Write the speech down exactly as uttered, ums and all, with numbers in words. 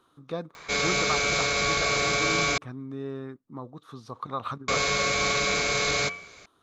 بجد، وأنت بعد كده احكِ لي بقى إيه اللي كان موجود في الذاكرة لحد دلوقتي؟